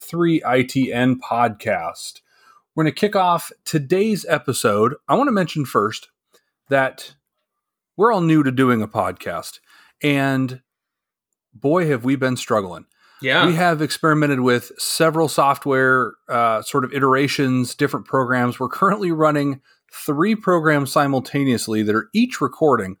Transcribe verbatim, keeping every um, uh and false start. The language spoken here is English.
three I T N podcast. We're going to kick off today's episode. I want to mention first that we're all new to doing a podcast, and boy, have we been struggling. Yeah. We have experimented with several software uh, sort of iterations, different programs. We're currently running three programs simultaneously that are each recording.